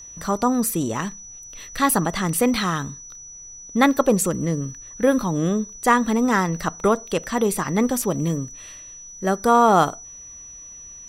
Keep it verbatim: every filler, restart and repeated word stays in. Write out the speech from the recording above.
เขาต้องเสียค่าสัมปทานเส้นทางนั่นก็เป็นส่วนหนึ่งเรื่องของจ้างพนักงานขับรถเก็บค่าโดยสารนั่นก็ส่วนหนึ่งแล้วก็